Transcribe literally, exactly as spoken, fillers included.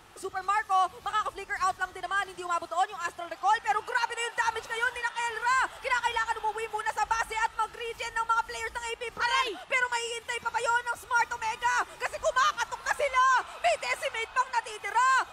Super Marco, makaka-flicker out lang din naman. Hindi umabot doon yung Astral Recall. Pero grabe na yung damage ngayon ni Elra. Kinakailangan umuwi muna sa base at mag-regen ng mga players ng A P Prime. Pero mahihintay pa ba yun ng Smart Omega? Kasi kumakatok na sila. May decimate pang natitira.